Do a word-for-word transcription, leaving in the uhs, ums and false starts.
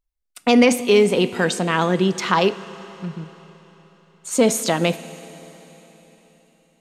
And this is a personality type mm-hmm. system. If